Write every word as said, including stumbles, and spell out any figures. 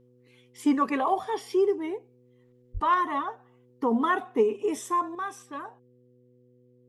sino que la hoja sirve para tomarte esa masa